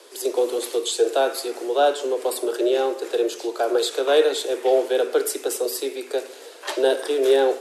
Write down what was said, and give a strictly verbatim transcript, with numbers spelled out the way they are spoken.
Encontram-se todos sentados e acomodados. Numa próxima reunião tentaremos colocar mais cadeiras. É bom ver a participação cívica na reunião